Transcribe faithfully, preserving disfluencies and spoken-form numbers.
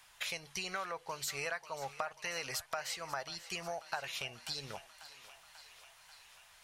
argentino lo considera como parte del espacio marítimo argentino.